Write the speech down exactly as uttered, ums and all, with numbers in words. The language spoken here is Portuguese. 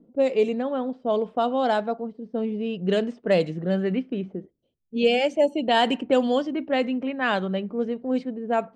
Ele não é um solo favorável à construção de grandes prédios, grandes edifícios. E essa é a cidade que tem um monte de prédio inclinado, né, inclusive com risco de desa